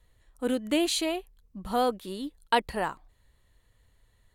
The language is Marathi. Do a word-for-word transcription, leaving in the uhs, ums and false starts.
ऋद्देशे भ गी अठरा